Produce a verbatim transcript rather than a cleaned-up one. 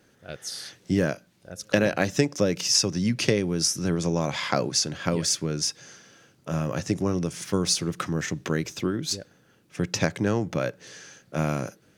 That's yeah. That's cool. And I, I think like so the U K was there was a lot of house and house yeah. was uh, I think one of the first sort of commercial breakthroughs yeah. for techno, but uh,